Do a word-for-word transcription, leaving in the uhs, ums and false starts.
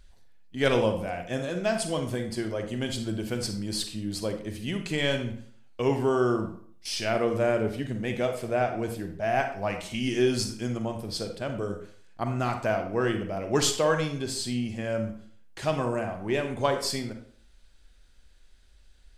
You got to love that. And and that's one thing, too. Like you mentioned the defensive miscues. Like if you can overshadow that, if you can make up for that with your bat like he is in the month of September, I'm not that worried about it. We're starting to see him come around. We haven't quite seen the,